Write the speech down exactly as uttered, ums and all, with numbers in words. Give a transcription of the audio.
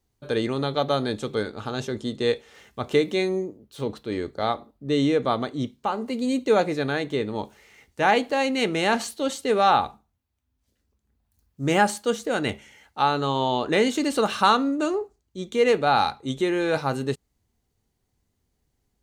だったらいろんな方ね、ちょっと話を聞いて、まあ、経験則というか、で言えば、まあ、一般的にってわけじゃないけれども、大体ね、目安としては、目安としてはね、あの、練習でその半分いければいけるはずです。